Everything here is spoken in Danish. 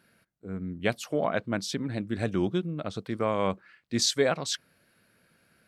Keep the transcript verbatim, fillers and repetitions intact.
Jeg tror, at man simpelthen ville have lukket den. Altså, det var det er svært at